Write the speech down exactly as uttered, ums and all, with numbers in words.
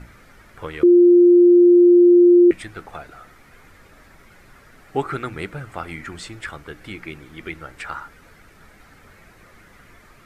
朋友，真的快了。我可能没办法语重心长地递给你一杯暖茶。